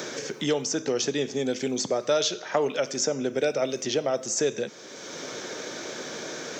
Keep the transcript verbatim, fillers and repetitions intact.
في يوم ستة وعشرين اثنين ألفين وسبعة عشر حول اعتصام البراد على التي جمعت السادة